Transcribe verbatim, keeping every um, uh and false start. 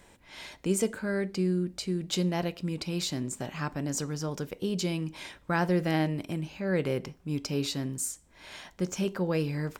These occur due to genetic mutations that happen as a result of aging rather than inherited mutations. The takeaway here